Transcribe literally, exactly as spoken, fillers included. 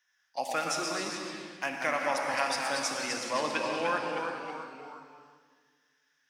offensively, and Carapaz perhaps offensively as well a bit more.